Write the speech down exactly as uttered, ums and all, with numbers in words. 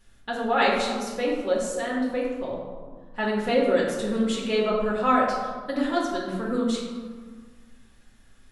As a wife she was faithless and faithful, having favorites to whom she gave up her heart, and a husband for whom she